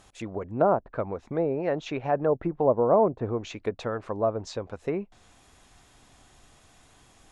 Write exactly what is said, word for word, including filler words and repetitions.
She would not come with me, and she had no people of her own to whom she could turn for love and sympathy.